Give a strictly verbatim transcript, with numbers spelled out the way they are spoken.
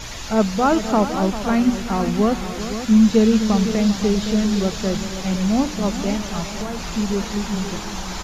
A bulk of our clients are work injury compensation workers, and most of them are quite seriously injured.